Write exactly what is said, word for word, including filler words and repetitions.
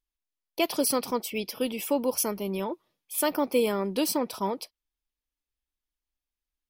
quatre cent trente-huit rue du Faubourg Saint-Aignan, cinquante et un, deux cent trente,